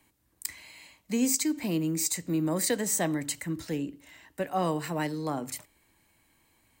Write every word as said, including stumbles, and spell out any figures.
These two paintings took me most of the summer to complete, but oh, how I loved